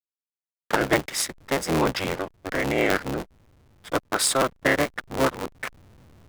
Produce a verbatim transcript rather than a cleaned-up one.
Al ventisettesimo giro René Arnoux sorpassò Derek Warwick.